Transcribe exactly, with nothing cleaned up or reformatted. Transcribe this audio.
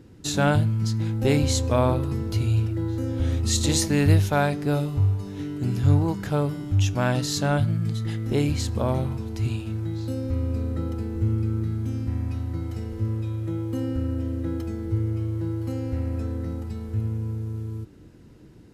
Son's baseball teams. It's just that if I go, then who will coach my son's baseball teams?